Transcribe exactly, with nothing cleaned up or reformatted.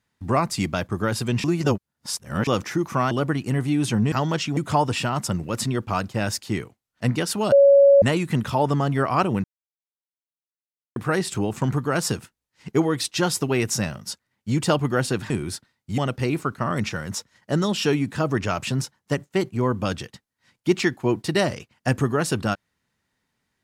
Brought to you by Progressive Insurance. The Stars love true crime, celebrity interviews, or new. How much you call the shots on what's in your podcast queue. And guess what? Now you can call them on your auto and price tool from Progressive. It works just the way it sounds. You tell Progressive News you want to pay for car insurance, and they'll show you coverage options that fit your budget. Get your quote today at progressive dot com.